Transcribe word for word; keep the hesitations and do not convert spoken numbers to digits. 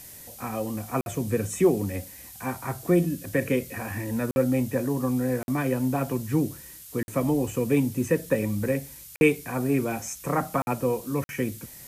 a una, alla sovversione, a, a quel, perché eh, naturalmente a loro non era mai andato giù quel famoso venti settembre che aveva strappato lo scettro